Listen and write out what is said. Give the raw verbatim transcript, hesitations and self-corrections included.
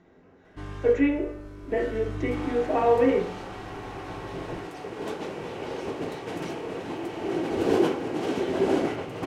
A drink that will take you far away.